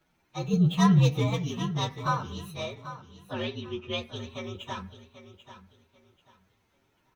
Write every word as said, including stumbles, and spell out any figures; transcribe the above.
I didn't come here to have you leave my car, he said, already regretting having come.